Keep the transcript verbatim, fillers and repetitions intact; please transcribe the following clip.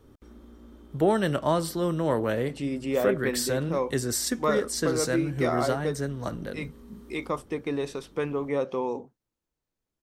Born in Oslo, Norway, Fredriksson is a Cypriot citizen who resides in London. एक हफ्ते के लिए suspend हो गया तो